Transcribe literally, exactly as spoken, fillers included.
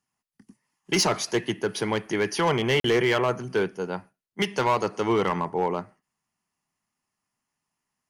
Lisaks tekitab see motivatsiooni neil erialadel töötada, mitte vaadata võõramaa poole.